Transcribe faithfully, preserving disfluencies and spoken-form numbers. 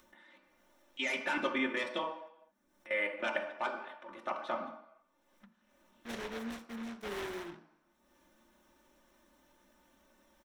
Y hay tantos vídeos de esto, eh, darle la espalda, es porque está pasando.